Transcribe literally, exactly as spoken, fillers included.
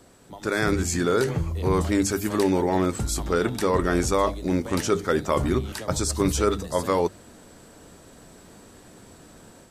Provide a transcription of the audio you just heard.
Trei ani de zile, pe inițiativele unor oameni superbi de a organiza un concert caritabil. Acest concert avea o